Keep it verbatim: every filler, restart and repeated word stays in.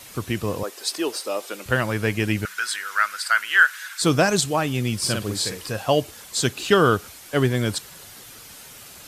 for people that like to steal stuff, and apparently they get even busier around this time of year. So that is why you need SimpliSafe, to help secure everything that's